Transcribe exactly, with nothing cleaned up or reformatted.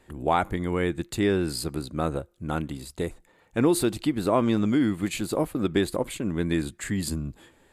wiping away the tears of his mother, Nandi's death, and also to keep his army on the move, which is often the best option when there's treason